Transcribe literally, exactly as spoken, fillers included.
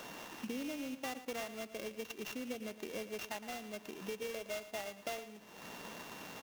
ދީނަށް އިންކާރު ކުރާ ނުވަތަ އެއްވެސް އިސޫލެއް ނެތި އެއްވެސް ހަމައެއް ނެތި ދިރިއުޅޭ ބައިސާ އެއްބައިވި